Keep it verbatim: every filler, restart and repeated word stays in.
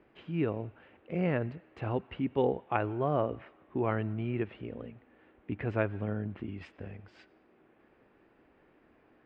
heal, and to help people I love who are in need of healing, because I've learned these things.